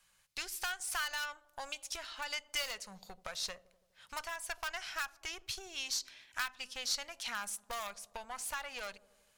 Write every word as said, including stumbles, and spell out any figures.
دوستان سلام، امید که حال دلتون خوب باشه. متاسفانه هفته پیش اپلیکیشن کست باکس با ما سر یاری